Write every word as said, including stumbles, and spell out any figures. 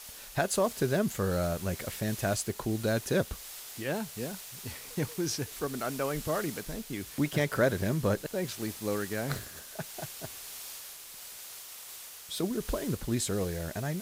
hats off to them for uh, like a fantastic cool dad tip. Yeah, yeah. It was from an unknowing party, but thank you. We can't credit him, but... Thanks, leaf blower guy. So we were playing the police earlier, and I